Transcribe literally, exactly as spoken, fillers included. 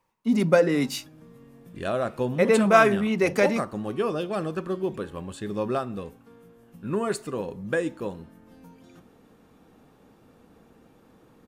Didi Balech. Y ahora con mucha maña, o poca como yo, da igual, no te preocupes. Vamos a ir doblando nuestro bacon